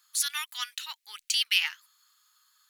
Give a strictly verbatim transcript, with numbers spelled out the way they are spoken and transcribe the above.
জনৰ কণ্ঠ অতি বেয়া।